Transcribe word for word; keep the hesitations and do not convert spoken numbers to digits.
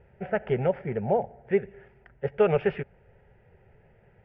que no firmó. Es decir, esto no sé si